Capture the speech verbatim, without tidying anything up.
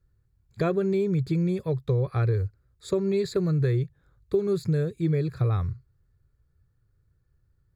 गाबोननि मिटिंनि अक्ट' आरो समनि सोमोन्दै तनुजनो इमेल खालाम।